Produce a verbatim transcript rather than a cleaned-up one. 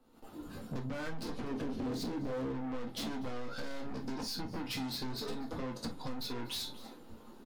The band supported Placebo in Mochiba and the Super Jesus in both concerts.